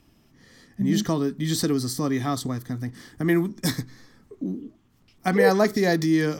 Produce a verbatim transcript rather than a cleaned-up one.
And you just called it, you just said it was a slutty housewife kind of thing. I mean, I mean, I like the idea